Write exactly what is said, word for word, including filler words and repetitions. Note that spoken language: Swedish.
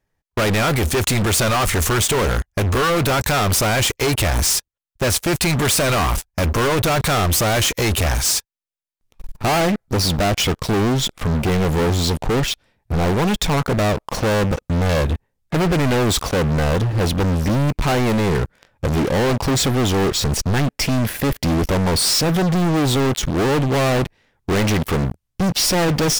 Right now, get fifteen percent off your first order at burrow.com slash ACAST. That's fifteen percent off at burrow.com slash ACAST. Hi, this is Bachelor Clues from Game of Roses, of course, and I want to talk about Club Med. Everybody knows Club Med has been the pioneer of the all-inclusive resort since nineteen fifty, with almost seventy resorts worldwide, ranging from beachside destinations